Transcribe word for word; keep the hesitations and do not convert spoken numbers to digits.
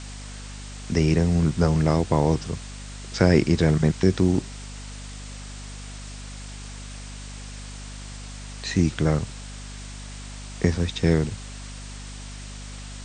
de ir en un, de un lado para otro. O sea, y, y realmente tú, sí, claro, eso es chévere.